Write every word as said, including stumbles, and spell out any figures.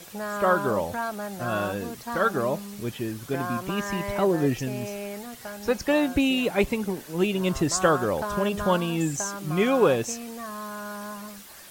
Stargirl. Uh, Stargirl, which is going to be D C Television's... So it's going to be, I think, leading into Stargirl, twenty twenty's newest